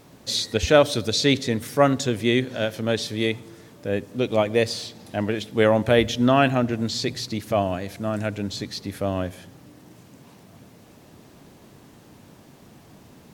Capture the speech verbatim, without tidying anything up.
The shelves of the seat in front of you, uh, for most of you, they look like this, and we're on page nine hundred sixty-five. nine hundred sixty-five.